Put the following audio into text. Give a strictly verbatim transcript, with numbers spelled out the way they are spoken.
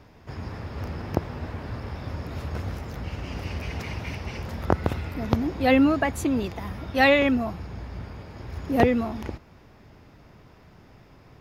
여기는 열무밭입니다. 열무, 열무.